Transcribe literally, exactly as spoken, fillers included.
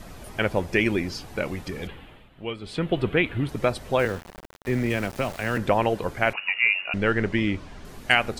N F L dailies that we did was a simple debate: who's the best player in the N F L, Aaron Donald or Patrick? And they're going to be at the